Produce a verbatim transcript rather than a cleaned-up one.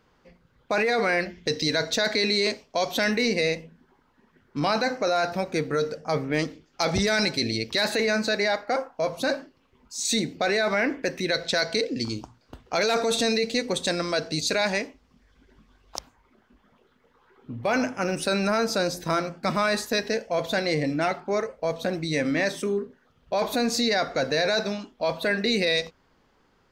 पर्यावरण हित रक्षा के लिए। ऑप्शन डी है मादक पदार्थों के विरुद्ध अभियान के लिए। क्या सही आंसर है आपका? ऑप्शन सी, पर्यावरण प्रतिरक्षा के लिए। अगला क्वेश्चन देखिए, क्वेश्चन नंबर तीसरा है, वन अनुसंधान संस्थान कहाँ स्थित है? ऑप्शन ए है नागपुर, ऑप्शन बी है मैसूर, ऑप्शन सी है आपका देहरादून, ऑप्शन डी है